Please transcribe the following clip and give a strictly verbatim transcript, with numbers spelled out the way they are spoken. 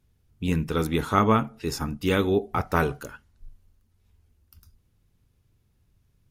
mientras viajaba de Santiago a Talca.